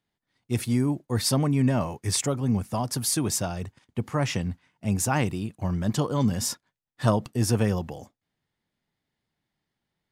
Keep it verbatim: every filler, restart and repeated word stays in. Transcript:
If you or someone you know is struggling with thoughts of suicide, depression, anxiety, or mental illness, help is available.